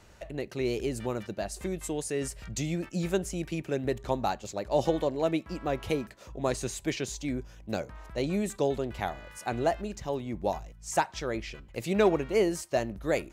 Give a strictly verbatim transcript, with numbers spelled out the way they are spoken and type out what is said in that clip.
Technically, it is one of the best food sources. Do you even see people in mid-combat just like, oh, hold on, let me eat my cake or my suspicious stew? No, they use golden carrots, and let me tell you why. Saturation. If you know what it is, then great.